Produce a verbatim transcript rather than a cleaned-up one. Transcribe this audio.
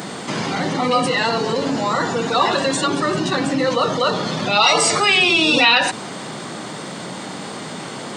Alright, we need to add a little more. Look, oh, but there's some frozen chunks in here. Look, look. Oh, ice cream! Yes.